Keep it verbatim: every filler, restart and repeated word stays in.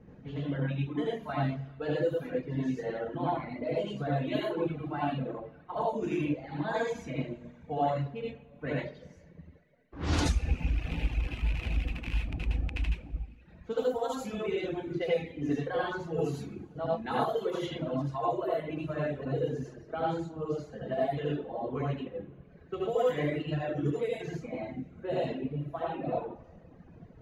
But we couldn't find whether the fracture is there or not, and that is why we are going to find out how to read M R I scan for hip fractures. So the first view we are going to check is a transverse view. Now, now the question comes, how to identify whether this is transverse, lateral or vertical. So for that we have to look at the scan where we can find out